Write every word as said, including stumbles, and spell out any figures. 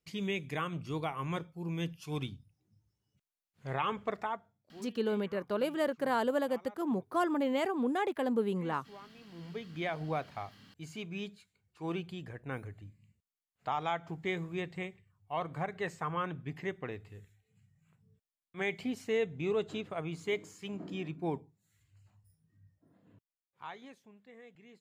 अमेठी में ग्राम जोगा अमरपुर में चोरी। राम प्रताप அஞ்சு கிலோமீட்டர் தொலைவில் இருக்கிற அலுவலகத்துக்கு முக்கால் மணி நேரம் முன்னாடி கிளம்புவீங்களா? मुंबई गया हुआ था, इसी बीच चोरी की घटना घटी। ताला टूटे हुए थे और घर के सामान बिखरे पड़े थे। अमेठी से ब्यूरो चीफ अभिषेक सिंह की रिपोर्ट। आइए सुनते हैं गृह